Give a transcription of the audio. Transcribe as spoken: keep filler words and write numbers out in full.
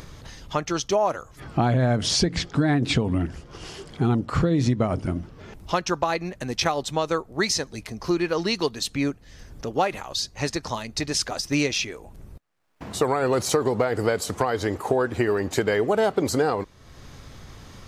Hunter's daughter. I have six grandchildren, and I'm crazy about them. Hunter Biden and the child's mother recently concluded a legal dispute. The White House has declined to discuss the issue. So, Ryan, let's circle back to that surprising court hearing today. What happens now?